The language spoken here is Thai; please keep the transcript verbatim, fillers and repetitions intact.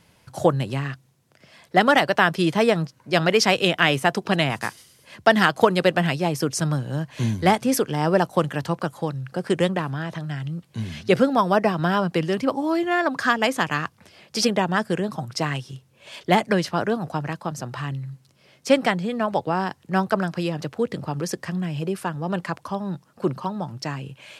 คนเนี่ยยากและเมื่อไหร่ก็ตามทีถ้ายังยังไม่ได้ใช้ เอ ไอ ซะทุกแผนกอะปัญหาคนยังเป็นปัญหาใหญ่สุดเสมอและที่สุดแล้วเวลาคนกระทบกับคนก็คือเรื่องดราม่าทั้งนั้นอย่าเพิ่งมองว่าดราม่ามันเป็นเรื่องที่ว่าโอ๊ยน่ารำคาญไร้สาระจริงๆดราม่าคือเรื่องของใจและโดยเฉพาะเรื่องของความรักความสัมพันธ์เช่นการที่น้องบอกว่าน้องกำลังพยายามจะพูดถึงความรู้สึกข้างในให้ได้ฟังว่ามันคับข้องขุ่นข้องหมองใจ